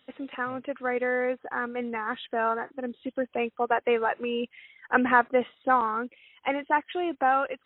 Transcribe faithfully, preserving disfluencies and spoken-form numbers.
some talented writers um, in Nashville that, that I'm super thankful that they let me um, have this song. And it's actually about, it's